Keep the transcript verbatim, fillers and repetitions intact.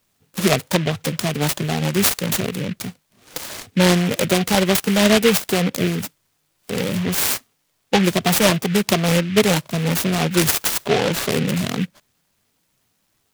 helt ta bort den kardiovaskulära risken, så är det inte. Men den kardiovaskulära risken i, eh, hos olika patienter brukar man ju beräkna med sådana här riskskår för